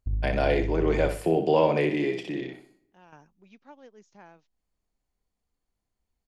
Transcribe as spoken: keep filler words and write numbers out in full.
And I literally have full blown A D H D. Uh, well, you probably at least have